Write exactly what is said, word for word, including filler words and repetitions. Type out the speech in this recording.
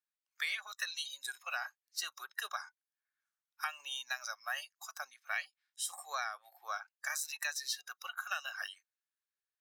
बे हटेलनि इन्जुरफोरा जोबोद गोबा। आंनि नांजाबनाय खथानिफ्राय सुखुवा बुखुवा गाज्रि गाज्रि सोदोबफोर खोनानो हायो।